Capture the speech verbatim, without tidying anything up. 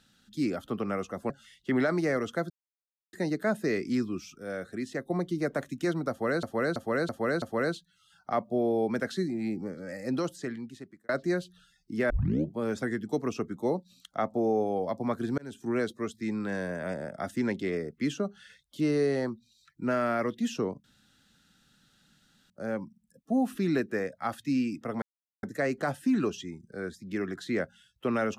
αυτών των αεροσκαφών. Και μιλάμε για αεροσκάφη για κάθε είδους ε, χρήση, ακόμα και για τακτικές μεταφορές, μεταφορές, μεταφορές, μεταφορές από μεταξύ, εντός της ελληνικής επικράτειας για στρατιωτικό προσωπικό από απομακρυσμένες φρουρές προς την ε, Αθήνα και πίσω. Και να ρωτήσω ε, πού οφείλεται αυτή πραγματικά η καθήλωση ε, στην κυριολεξία των αεροσκαφών